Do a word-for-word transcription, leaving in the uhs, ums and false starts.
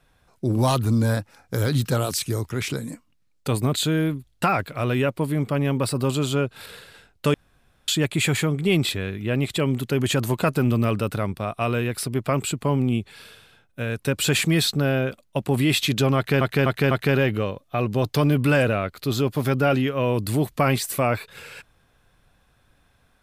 ładne, literackie określenie. To znaczy tak, ale ja powiem, panie ambasadorze, że to jest jakieś osiągnięcie. Ja nie chciałbym tutaj być adwokatem Donalda Trumpa, ale jak sobie pan przypomni te prześmieszne opowieści Johna Kerry'ego albo Tony Blaira, którzy opowiadali o dwóch państwach